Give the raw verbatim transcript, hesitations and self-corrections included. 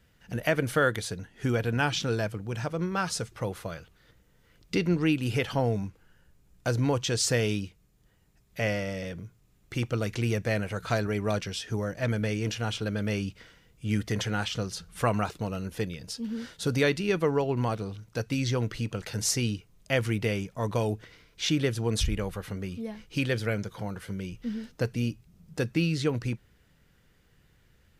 And Evan Ferguson, who at a national level would have a massive profile, didn't really hit home as much as, say, um, people like Leah Bennett or Kyle Ray Rogers, who are M M A, international M M A youth internationals from Rathmullen and Fenians. Mm-hmm. So the idea of a role model that these young people can see every day or go, she lives one street over from me, yeah. he lives around the corner from me, mm-hmm. that the that these young people